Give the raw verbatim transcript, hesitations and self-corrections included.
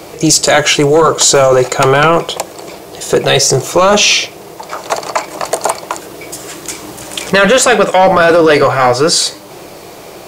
these to actually work. So they come out, they fit nice and flush. Now, just like with all my other Lego houses,